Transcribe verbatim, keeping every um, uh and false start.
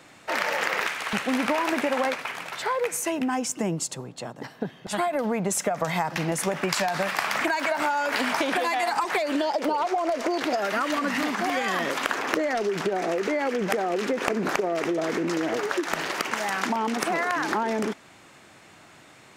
When you go on the getaway, try to say nice things to each other. Try to rediscover happiness with each other. Can I get a hug? Can yeah. I get a, okay, no, no, I want a group hug. I want a group hug. There we go, there we go. Get some girl love in here. Yeah. Mama, yeah. I am.